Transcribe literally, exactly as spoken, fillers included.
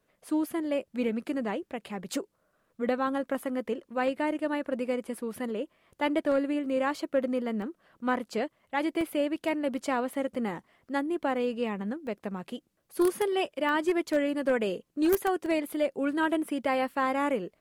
Susan ലേ വിരമിക്കുന്നതായി പ്രഖ്യാപിച്ചു. വിടവാങ്ങൽ പ്രസംഗത്തിൽ വൈകാരികമായി പ്രതികരിച്ച സൂസൻ ലേ തന്റെ തോൽവിയിൽ നിരാശപ്പെടുന്നില്ലെന്നും മറിച്ച് രാജ്യത്തെ സേവിക്കാൻ ലഭിച്ച അവസരത്തിന് നന്ദി പറയുകയാണെന്നും വ്യക്തമാക്കി. സൂസൻ ലേ രാജിവെച്ചൊഴിയുന്നതോടെ ന്യൂ സൌത്ത് വെയിൽസിലെ ഉൾനാടൻ സീറ്റായ ഫാരാറിൽ